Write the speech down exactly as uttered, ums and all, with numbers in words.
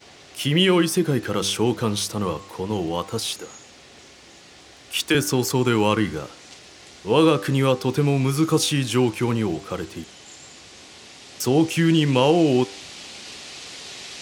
君を異世界から召喚したのはこの私だ。来て早々で悪いが、我が国はとても難しい状況に置かれている。早急に魔王を